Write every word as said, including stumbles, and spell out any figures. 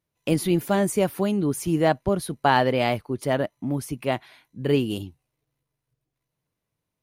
En su infancia fue inducida por su padre a escuchar música reggae.